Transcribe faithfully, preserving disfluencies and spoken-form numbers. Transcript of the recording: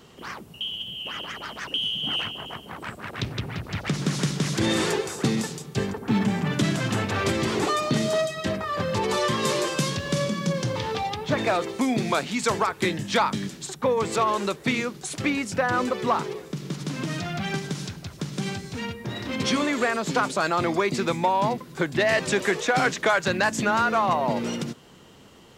Check out Boom, he's a rockin' jock. Scores on the field, speeds down the block. Julie ran a stop sign on her way to the mall. Her dad took her charge cards, and that's not all.